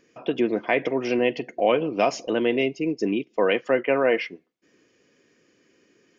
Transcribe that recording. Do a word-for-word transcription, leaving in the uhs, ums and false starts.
adapted using hydrogenated oil, thus eliminating the need for refrigeration.